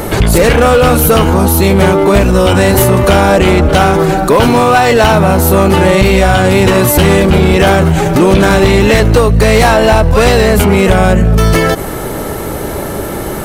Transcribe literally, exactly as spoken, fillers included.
Cierro los ojos y me acuerdo de su carita, cómo bailaba, sonreía y de ese mirar. Luna, dile tú que ya la puedes mirar.